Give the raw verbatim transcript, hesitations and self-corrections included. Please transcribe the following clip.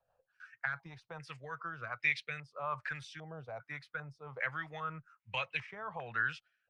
at the expense of workers, at the expense of consumers, at the expense of everyone but the shareholders.